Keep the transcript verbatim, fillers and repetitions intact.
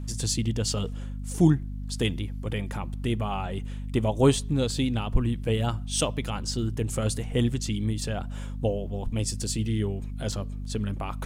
Manchester City, der sad fuldstændig på den kamp. Det var, det var rystende at se Napoli være så begrænset den første halve time især, hvor, hvor Manchester City jo altså simpelthen bare